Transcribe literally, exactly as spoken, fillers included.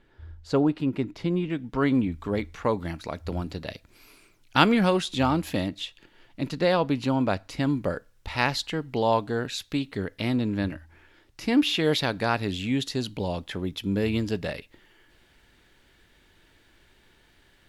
so we can continue to bring you great programs like the one today. I'm your host, John Finch, and today I'll be joined by Tim Burt, pastor, blogger, speaker, and inventor. Tim shares how God has used his blog to reach millions a day.